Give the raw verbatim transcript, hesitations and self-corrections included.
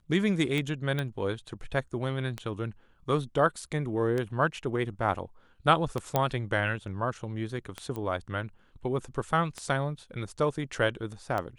Leaving the aged men and boys to protect the women and children, those dark-skinned warriors marched away to battle, not with the flaunting banners and martial music of civilized men, but with the profound silence and the stealthy tread of the savage.